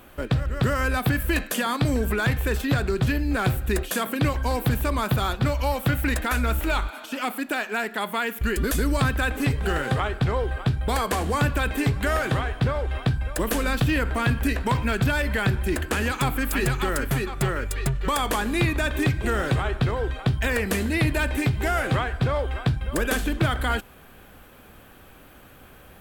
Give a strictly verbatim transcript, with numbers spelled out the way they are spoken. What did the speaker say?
Girl a fi fit, can't move like say she a do gymnastics. She a fi no off fi somersault, no off fi flick and no slack. She a fi tight like a vice grip. Me, me want a thick girl, right now. Baba want a thick girl, right now. We full of shape and thick, but no gigantic. And you have fi fit, and girl. Fit, girl. Baba need a thick girl, right now. Hey, me need a thick girl, right now. Whether she black or